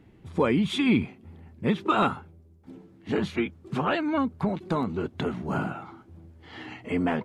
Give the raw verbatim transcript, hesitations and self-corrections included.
fois ici, n'est-ce pas? Je suis vraiment content de te voir. Et maintenant...